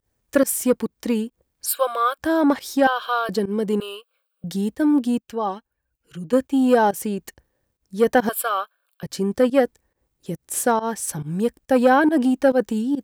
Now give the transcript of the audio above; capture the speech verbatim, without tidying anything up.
मित्रस्य पुत्री स्वमातामह्याः जन्मदिने गीतं गीत्वा रुदती आसीत्, यतः सा अचिन्तयत् यत् सा सम्यक्तया न गीतवती इति।